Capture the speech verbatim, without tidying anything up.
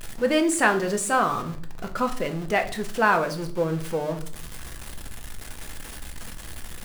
Within sounded a psalm. A coffin decked with flowers was borne forth.